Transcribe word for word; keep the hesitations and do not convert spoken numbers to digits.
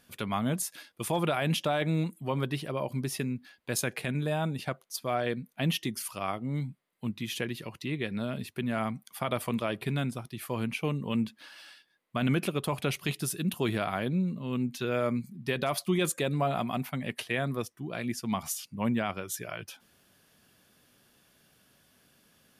der Mangels. Bevor wir da einsteigen, wollen wir dich aber auch ein bisschen besser kennenlernen. Ich habe zwei Einstiegsfragen und die stelle ich auch dir gerne. Ich bin ja Vater von drei Kindern, sagte ich vorhin schon, und meine mittlere Tochter spricht das Intro hier ein und äh, der darfst du jetzt gerne mal am Anfang erklären, was du eigentlich so machst. Neun Jahre ist sie alt.